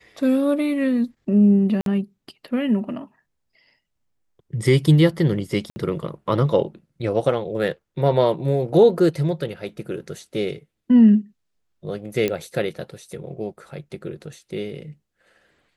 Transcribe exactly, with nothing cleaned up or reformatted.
取られるんじゃないっけ？取られるのかな？税金でやってんのに税金取るんかなあ、なんか、いや、わからん。ごめん。まあまあ、もうごおく手元に入ってくるとして、うん。税が引かれたとしてもごおく入ってくるとして、